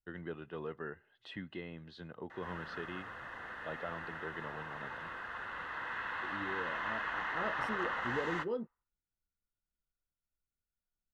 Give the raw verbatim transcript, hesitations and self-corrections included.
they're going to be able to deliver two games in Oklahoma City, like, I don't think they're going to win one of them. Yeah, I, I, I see, yeah, they won.